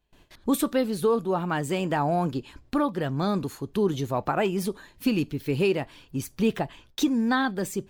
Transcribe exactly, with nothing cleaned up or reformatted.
O supervisor do armazém da O N G Programando o Futuro de Valparaíso, Felipe Ferreira, explica que nada se